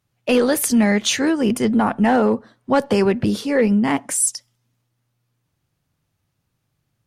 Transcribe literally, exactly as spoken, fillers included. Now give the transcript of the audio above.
A listener truly did not know what they would be hearing next.